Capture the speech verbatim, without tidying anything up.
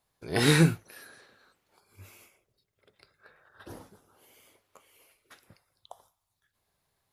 ね。